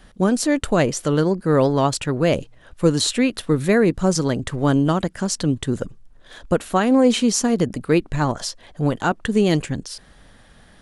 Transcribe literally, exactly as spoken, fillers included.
Once or twice the little girl lost her way, for the streets were very puzzling to one not accustomed to them. But finally she sighted the great palace and went up to the entrance.